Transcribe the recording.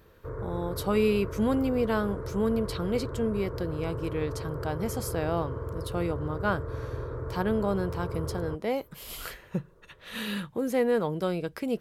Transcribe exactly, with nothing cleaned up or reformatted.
어, 저희 부모님이랑 부모님 장례식 준비했던 이야기를 잠깐 했었어요. 저희 엄마가 다른 거는 다 괜찮은데 혼세는 엉덩이가 크니까